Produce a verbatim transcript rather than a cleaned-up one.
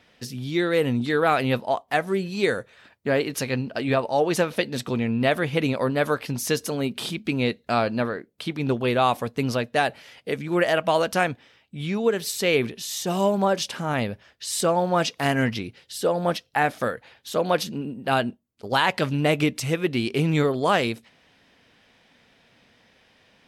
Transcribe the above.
year in and year out, and you have all, every year, right? It's like a, you have always have a fitness goal and you're never hitting it or never consistently keeping it, uh, never keeping the weight off or things like that. If you were to add up all that time, you would have saved so much time, so much energy, so much effort, so much uh, lack of negativity in your life.